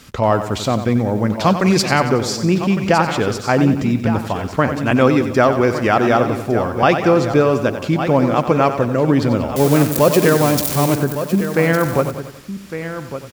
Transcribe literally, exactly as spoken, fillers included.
card for something, or when companies have those sneaky gotchas hiding deep in the fine print. And I know you've dealt with yada yada before, like those bills that keep going up and up for no reason at all, or when budget airlines promise that fair but fair but